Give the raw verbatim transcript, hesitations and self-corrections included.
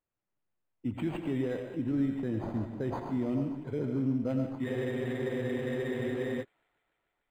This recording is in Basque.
Itxuzkeria iruditzen zitzaizkion erredundantzia